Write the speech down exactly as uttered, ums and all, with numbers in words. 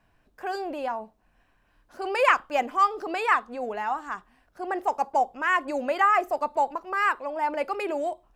ครึ่งเดียวคือไม่อยากเปลี่ยนห้องคือไม่อยากอยู่แล้วอะค่ะคือมันสกปรกมากอยู่ไม่ได้สกปรกมากๆโรงแรมอะไรก็ไม่รู้